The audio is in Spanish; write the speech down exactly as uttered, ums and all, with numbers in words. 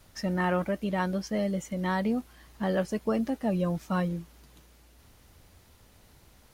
Reaccionaron retirándose del escenario al darse cuenta que había un fallo.